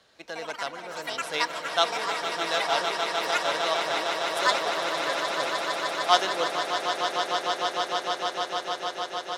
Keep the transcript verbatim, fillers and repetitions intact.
தலைவர் தமிழக இசைன் தமிழக அதில்